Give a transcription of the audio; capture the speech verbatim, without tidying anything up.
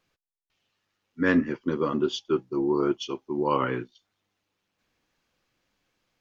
Men have never understood the words of the wise.